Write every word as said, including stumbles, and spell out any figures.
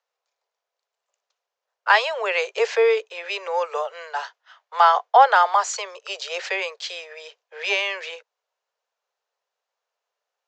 Anyị nwere efere iri n'ụlọ nna, ma ọ na-amasị m iji efere nke iri rie nri.